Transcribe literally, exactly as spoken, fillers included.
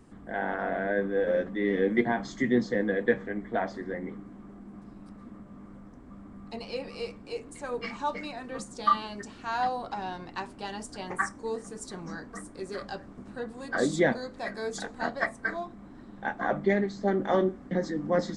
Uh, the, the, we have students in uh, different classes, I mean. And it, it, it, so help me understand how um, Afghanistan's school system works. Is it a privileged uh, yeah. group that goes to private school? Uh, Afghanistan only has one system.